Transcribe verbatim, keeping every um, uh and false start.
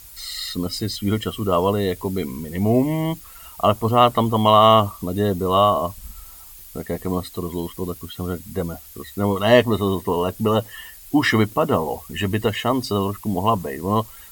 jsme si svýho času dávali jakoby minimum, ale pořád tam ta malá naděje byla a tak jak jsme se to rozloustlo, tak už jsem řekl, jdeme. Prostě, nebo ne, jak jsme se rozloustlo, ale jakmile už vypadalo, že by ta šance trošku mohla být. Ono